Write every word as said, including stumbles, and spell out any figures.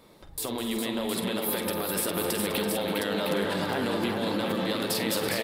Someone you may know has been affected by this epidemic in one way or another. I know we won't never be able to change the past.